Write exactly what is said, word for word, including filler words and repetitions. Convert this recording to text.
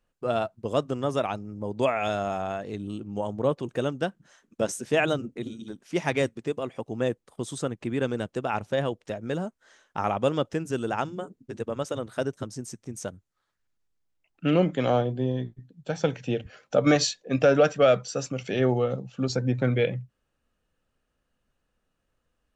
ب- بغض النظر عن موضوع آه، المؤامرات والكلام ده. بس فعلا ال... في حاجات بتبقى الحكومات خصوصا الكبيره منها بتبقى عارفاها وبتعملها، على عبال ما بتنزل للعامه بتبقى مثلا خدت خمسين ستين سنه. ممكن اه، دي بتحصل كتير. طب ماشي، انت دلوقتي بقى بتستثمر في ايه، وفلوسك دي بتعمل بيها ايه؟